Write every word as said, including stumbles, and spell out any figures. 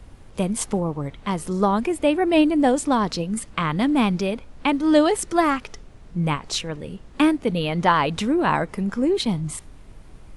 Thenceforward, as long as they remained in those lodgings, Anna mended, and Louis blacked. Naturally, Anthony and I drew our conclusions.